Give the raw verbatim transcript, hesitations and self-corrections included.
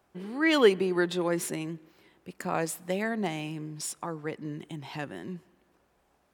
really be rejoicing because their names are written in heaven.